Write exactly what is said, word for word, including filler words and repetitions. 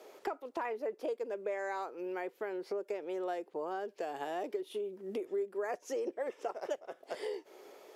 A couple times I've taken the bear out and my friends look at me like, what the heck? Is she regressing or something?